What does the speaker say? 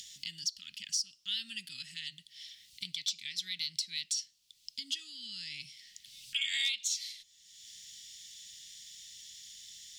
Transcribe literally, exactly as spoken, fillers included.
in this podcast. So I'm going to go ahead and get you guys right into it. Enjoy! Alright.